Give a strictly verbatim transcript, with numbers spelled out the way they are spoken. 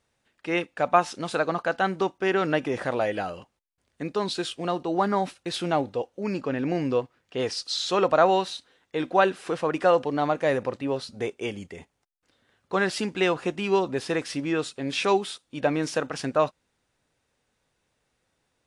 que capaz no se la conozca tanto, pero no hay que dejarla de lado. Entonces, un auto one-off es un auto único en el mundo, que es solo para vos, el cual fue fabricado por una marca de deportivos de élite, con el simple objetivo de ser exhibidos en shows y también ser presentados